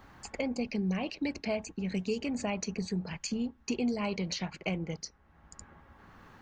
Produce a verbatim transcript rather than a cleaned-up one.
Jetzt entdecken Mike mit Pat ihre gegenseitige Sympathie, die in Leidenschaft endet.